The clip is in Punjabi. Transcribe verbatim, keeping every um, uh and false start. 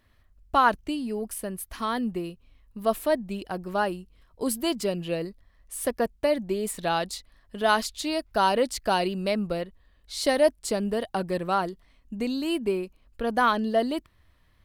ਭਾਰਤੀ ਯੋਗ ਸੰਸਥਾਨ ਦੇ ਵਫਦ ਦੀ ਅਗਵਾਈ ਉਸਦੇ ਜਨਰਲ ਸਕੱਤਰ ਦੇਸ ਰਾਜ, ਰਾਸ਼ਟਰੀ ਕਾਰਜਕਾਰੀ ਮੈਂਬਰ ਸ਼ਰਤ ਚੰਦਰ ਅਗਰਵਾਲ, ਦਿੱਲੀ ਦੇ ਪ੍ਰਧਾਨ ਲਲਿਤ